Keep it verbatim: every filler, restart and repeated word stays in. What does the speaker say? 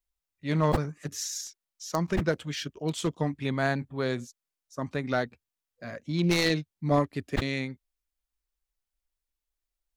you know, it's something that we should also complement with something like uh, email marketing,